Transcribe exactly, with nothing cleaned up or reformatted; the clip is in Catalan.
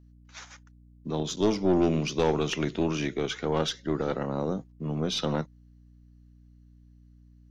Dels dos volums d'obres litúrgiques que va escriure a Granada, només se n'ha